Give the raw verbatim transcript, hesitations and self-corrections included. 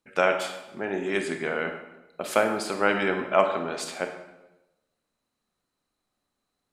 that many years ago, a famous Arabian alchemist had